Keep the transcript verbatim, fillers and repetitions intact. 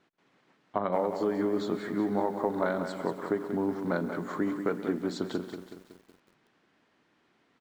I also use a few more commands for quick movement to frequently visited